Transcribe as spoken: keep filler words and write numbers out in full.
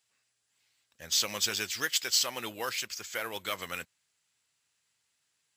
And someone says, it's rich that someone who worships the federal government